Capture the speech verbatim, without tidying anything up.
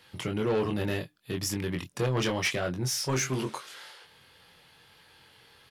Antrenörü Orhun Ene bizimle birlikte. Hocam hoş geldiniz. Hoş bulduk.